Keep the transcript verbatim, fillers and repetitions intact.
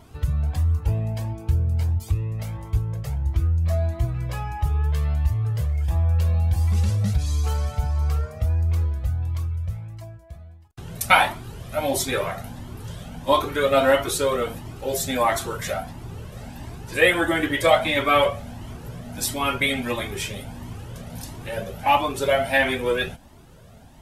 Hi, I'm Old Sneelock. Welcome to another episode of Old Sneelock's Workshop. Today we're going to be talking about the Swan Beam drilling machine and the problems that I'm having with it